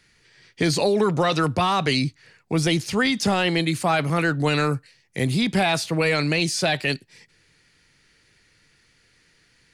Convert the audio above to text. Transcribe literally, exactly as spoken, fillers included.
His older brother, Bobby, was a three-time Indy five hundred winner, and he passed away on May second